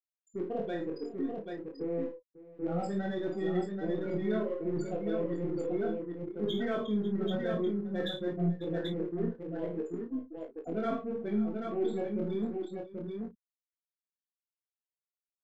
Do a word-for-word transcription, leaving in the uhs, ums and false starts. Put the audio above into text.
दूसरा अप्लाई कर सकते हैं अप्लाई करते हैं यहाँ पे मैंने जैसे यहाँ पे मैंने कर दिया और फिर कर दिया और फिर कर दिया कुछ भी आप चीज करना चाहते हैं अगर आपको अगर आपको सेलेक्ट करनी हो सेलेक्ट करनी हो